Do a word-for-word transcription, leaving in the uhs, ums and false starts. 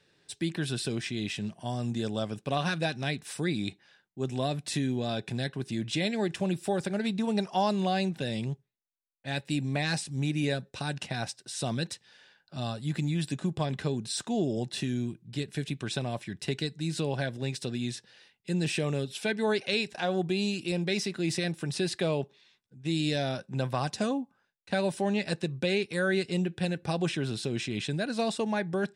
Speakers Association on the eleventh, but I'll have that night free. Would love to uh, connect with you. January twenty-fourth, I'm going to be doing an online thing at the Mass Media Podcast Summit. Uh, you can use the coupon code SCHOOL to get fifty percent off your ticket. These will have links to these in the show notes. February eighth, I will be in basically San Francisco, the uh, Novato, California, at the Bay Area Independent Publishers Association. That is also my birthday.